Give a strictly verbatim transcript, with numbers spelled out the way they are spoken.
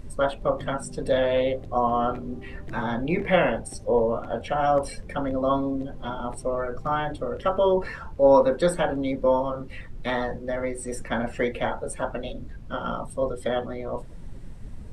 slash podcast today on uh, new parents or a child coming along uh, for a client or a couple, or they've just had a newborn and there is this kind of freak out that's happening uh, for the family or